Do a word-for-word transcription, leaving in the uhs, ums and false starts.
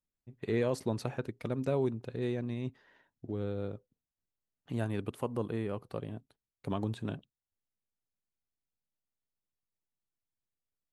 ايه اصلا صحة الكلام ده؟ وانت ايه يعني ايه؟ و يعني بتفضل ايه اكتر يعني كمعجون سنان؟